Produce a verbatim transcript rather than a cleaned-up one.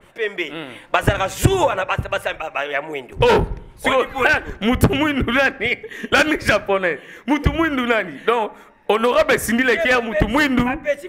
pembe bazalaka jour na basa basa ya mwindu oh mutu mwindu nani la ni japonais mutu mwindu nani donc honorable Sindile qui a mutu mwindu